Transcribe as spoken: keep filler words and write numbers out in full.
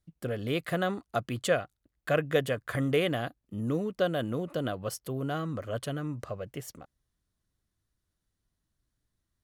चित्रलेखनम् अपि च कर्गजखण्डेन नूतननूतनवस्तूनां रचनं भवति स्म